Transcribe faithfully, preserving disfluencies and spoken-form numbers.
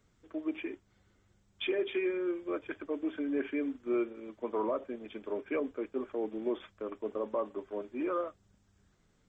publice, ceea ce aceste produse nefiind controlate nici într-un fel, pe el fraudulos per contrabandă frontieră,